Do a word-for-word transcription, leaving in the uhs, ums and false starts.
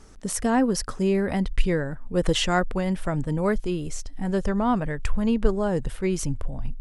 The sky was clear and pure, with a sharp wind from the northeast, and the thermometer twenty below the freezing point.